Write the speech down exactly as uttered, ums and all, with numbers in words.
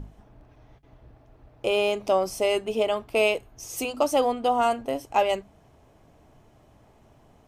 Eh, entonces dijeron que cinco segundos antes habían